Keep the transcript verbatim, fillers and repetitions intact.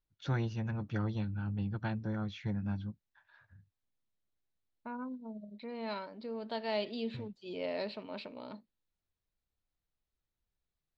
做一些那个表演啊，每个班都要去的那种。啊，这样就大概艺术对节什么什么。